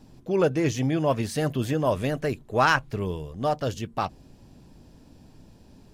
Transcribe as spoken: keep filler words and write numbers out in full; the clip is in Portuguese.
Circula desde mil novecentos e noventa e quatro. Notas de papel.